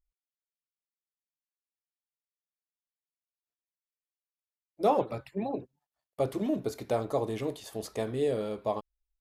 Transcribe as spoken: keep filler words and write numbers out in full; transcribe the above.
Non, pas tout le monde. Pas tout le monde, parce que tu as encore des gens qui se font scammer euh, par